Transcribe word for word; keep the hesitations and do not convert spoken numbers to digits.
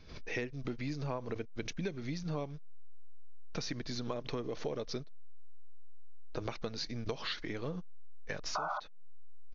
Helden bewiesen haben oder wenn, wenn Spieler bewiesen haben, dass sie mit diesem Abenteuer überfordert sind, dann macht man es ihnen noch schwerer, ernsthaft.